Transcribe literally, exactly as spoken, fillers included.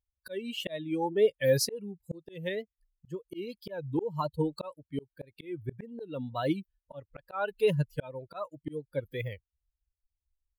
कई शैलियों में ऐसे रूप होते हैं जो एक या दो हाथों का उपयोग करके विभिन्न लंबाई और प्रकार के हथियारों का उपयोग करते हैं।